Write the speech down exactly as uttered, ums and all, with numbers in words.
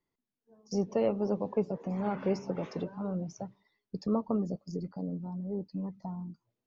Kizito yavuze ko kwifatanya n'abakristo gatolika mu misa bituma akomeza kuzirikana imvano y'ubutumwa atanga